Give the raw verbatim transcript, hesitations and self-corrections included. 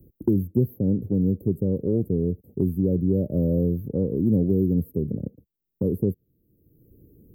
is different when your kids are older is the idea of, uh, you know, where you're going to stay the night. Right? So